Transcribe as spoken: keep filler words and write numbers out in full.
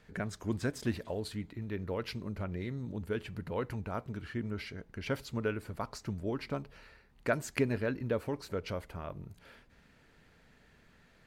ganz grundsätzlich aussieht in den deutschen Unternehmen und welche Bedeutung datengetriebene Geschäftsmodelle für Wachstum, Wohlstand ganz generell in der Volkswirtschaft haben.